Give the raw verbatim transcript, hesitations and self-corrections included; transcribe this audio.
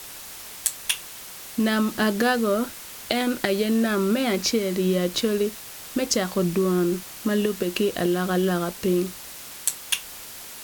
Nam agago en aye nam me acel i acholi me chako duon malube ki alaka laka piny.